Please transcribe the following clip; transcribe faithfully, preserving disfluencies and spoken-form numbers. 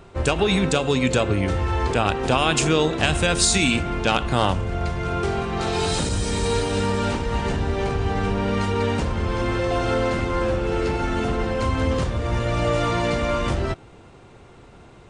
w w w dot dodgeville f f c dot com.